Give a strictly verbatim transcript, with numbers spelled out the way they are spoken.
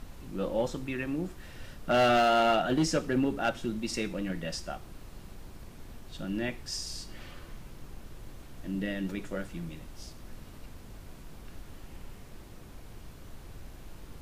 will also be removed. Uh, a list of removed apps will be saved on your desktop. So next, and then wait for a few minutes.